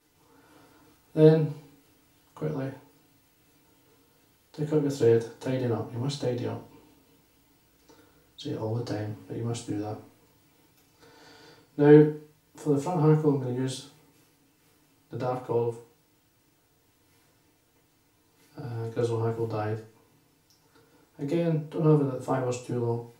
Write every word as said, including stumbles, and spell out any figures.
Then quickly take up your thread, tidying up. You must tidy up. Say it all the time, but you must do that. Now for the front hackle I'm going to use the dark olive uh, grizzle hackle dyed. Again, don't have the fibres too long.